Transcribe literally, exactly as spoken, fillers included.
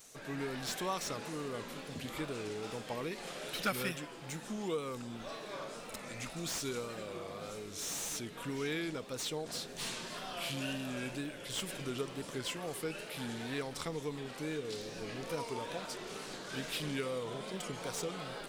L'histoire, c'est un peu, un peu compliqué de, d'en parler. Tout à fait. Du, du coup, euh, du coup c'est, euh, c'est Chloé, la patiente, qui, qui souffre déjà de dépression, en fait, qui est en train de remonter, euh, de remonter un peu la pente, et qui euh, rencontre une personne